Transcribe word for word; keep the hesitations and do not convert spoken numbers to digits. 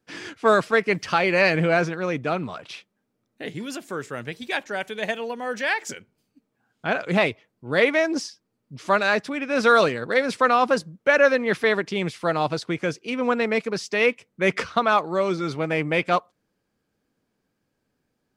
for a freaking tight end who hasn't really done much. Hey, he was a first round pick. He got drafted ahead of Lamar Jackson. I don't, hey, Ravens front. I tweeted this earlier. Ravens front office better than your favorite team's front office, because even when they make a mistake, they come out roses when they make up.